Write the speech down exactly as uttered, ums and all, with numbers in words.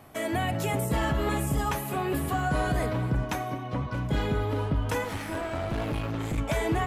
And I can't stop myself from falling. And I